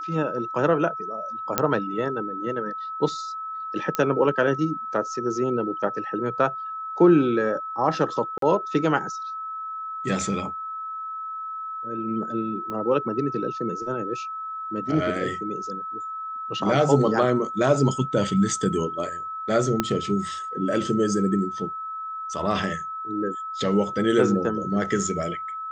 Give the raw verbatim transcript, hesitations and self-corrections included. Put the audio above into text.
فيها القاهره، لا القاهره مليانه مليانه مليانة. بص الحته اللي انا بقول لك عليها دي بتاعت السيده زينب وبتاعت الحلميه بتاع كل عشر خطوات في جامع اثري. يا سلام. الم... الم... ما بقول لك مدينه الالف مئذنه يا باشا، مدينه اي الالف مئذنه مش على لازم الفاضي والله يعني. ما... لازم اخدها في الليسته دي والله، لازم امشي اشوف الالف ميزانه دي من فوق صراحه يعني، لازم شوقتني لازم للموضوع تعمل ما كده. اكذب عليك.